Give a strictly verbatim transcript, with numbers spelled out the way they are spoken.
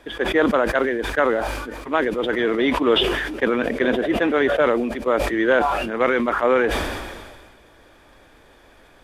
especial para carga y descarga, de forma que todos aquellos vehículos que, que necesiten realizar algún tipo de actividad en el barrio Embajadores